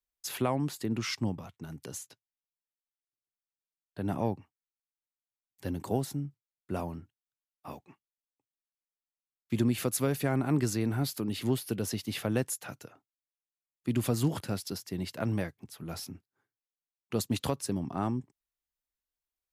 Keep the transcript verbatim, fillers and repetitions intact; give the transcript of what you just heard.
Pflaums, den du Schnurrbart nanntest. Deine Augen. Deine großen, blauen Augen. Wie du mich vor zwölf Jahren angesehen hast und ich wusste, dass ich dich verletzt hatte. Wie du versucht hast, es dir nicht anmerken zu lassen. Du hast mich trotzdem umarmt